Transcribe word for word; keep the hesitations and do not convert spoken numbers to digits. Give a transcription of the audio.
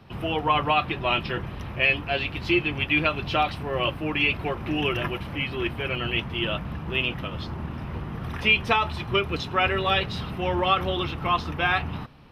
full rod rocket launcher. And as you can see, that we do have the chocks for a forty-eight quart cooler that would easily fit underneath the uh, leaning post. T-top is equipped with spreader lights, four rod holders across the back.